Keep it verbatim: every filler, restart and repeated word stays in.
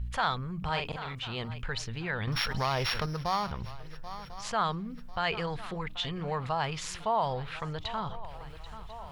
Some, by energy and perseverance, rise from the bottom. Some, by ill fortune or vice, fall from the top.